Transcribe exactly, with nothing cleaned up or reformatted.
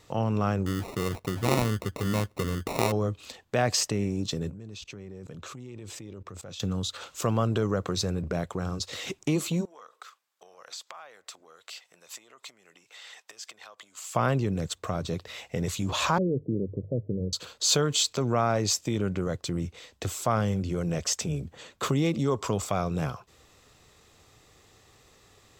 online resource designed to connect and empower backstage and administrative and creative theater professionals from underrepresented backgrounds. If you work or aspire to work in the theater community, this can help you find your next project. And if you hire theater professionals, search the Rise Theater Directory to find your next team. Create your profile now.